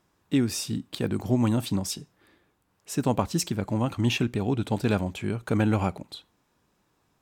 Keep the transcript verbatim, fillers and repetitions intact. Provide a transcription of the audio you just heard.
et aussi qui a de gros moyens financiers. C'est en partie ce qui va convaincre Michel Perrault de tenter l'aventure, comme elle le raconte.